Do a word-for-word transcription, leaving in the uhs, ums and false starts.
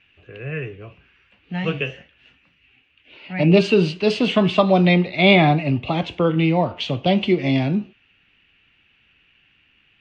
There you go. Nice. Look at. Right. And this is this is from someone named Anne in Plattsburgh, New York. So thank you, Anne.